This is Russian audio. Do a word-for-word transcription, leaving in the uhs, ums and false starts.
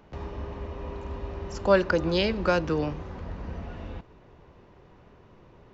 сколько дней в году